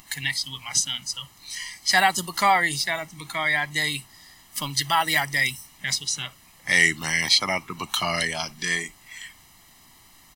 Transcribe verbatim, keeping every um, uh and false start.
connection with my son. So shout out to Bakari. Shout out to Bakari Ade from Jabali Ade. That's what's up. Hey, man. Shout out to Bakari Ade.